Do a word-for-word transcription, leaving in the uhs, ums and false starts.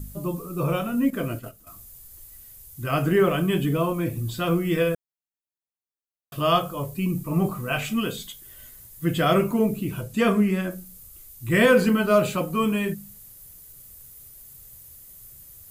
दोहराना नहीं करना चाहता। दादरी और अन्य जगहों में हिंसा हुई है। अखलाक और तीन प्रमुख रैशनलिस्ट विचारकों की हत्या हुई है। गैर जिम्मेदार शब्दों ने